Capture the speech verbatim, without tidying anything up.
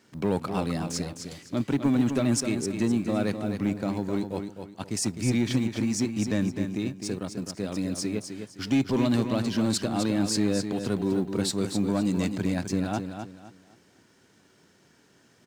blok aliancie. Len pripomeniem, že taliansky denník La Repubblica hovorí o akési vyriešení krízy identity Severoatlantickej aliancie. Vždy podľa neho platí, že vojenské aliancie potrebujú pre svoje fungovanie nepriateľa.